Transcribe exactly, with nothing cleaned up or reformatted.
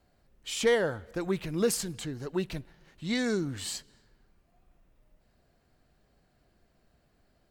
share, that we can listen to, that we can use.